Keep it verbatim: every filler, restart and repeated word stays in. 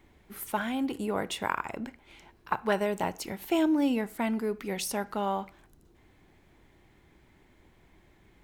Find your tribe, whether that's your family, your friend group, your circle.